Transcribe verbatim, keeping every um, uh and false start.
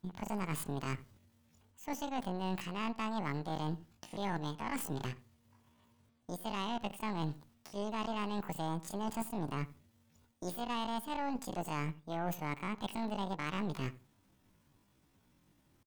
퍼져나갔습니다. 소식을 듣는 가나안 땅의 왕들은 두려움에 떨었습니다. 이스라엘 백성은 길갈이라는 곳에 진을 쳤습니다. 이스라엘의 새로운 지도자 여호수아가 백성들에게 말합니다.